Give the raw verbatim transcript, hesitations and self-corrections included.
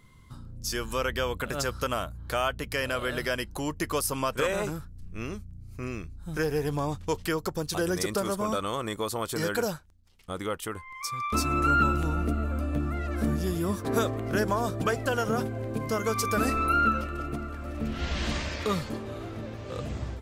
చివరిగా ఒకటి చెప్తున్నా, కాటికైనా వెళ్ళి గాని కూటి కోసం మాత్రం. రే రే రే మామ, ఒకే ఒక పంచ్ డైలాగ్ చెప్తాను నీకోసం వచ్చింది. అది కాదు చూడు. అయ్యో రే మామ, బైక్ తాడరా, త్వరగా వచ్చేస్తానే.